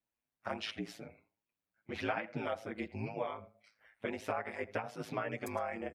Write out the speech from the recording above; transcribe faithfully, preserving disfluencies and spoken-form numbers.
anschließe. Mich leiten lasse geht nur, wenn ich sage, hey, das ist meine Gemeinde,